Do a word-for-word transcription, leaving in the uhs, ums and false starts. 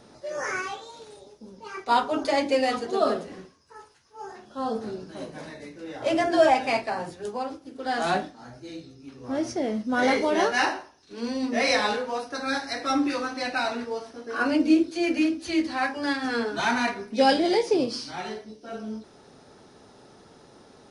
পাপড় চাইতে গেছে তো খাও তুমি এখান তো একা একা আসবে বল কি করে আসবে হয়েছে মালা পরা এই আলুর বস্তাটা এক পাম্পি ওখান থেকে একটা আলুর বস্তা দে আমি দিচ্ছি দিচ্ছি থাক না না না জল ঢেলেছিস আরে কুত্তা